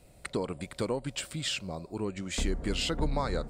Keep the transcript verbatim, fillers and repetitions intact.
Wiktor Wiktorowicz Fiszman urodził się pierwszego maja